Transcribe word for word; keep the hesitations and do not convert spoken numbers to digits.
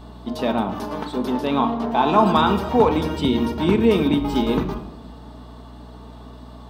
bicara. So kita tengok, kalau mangkuk licin, piring licin,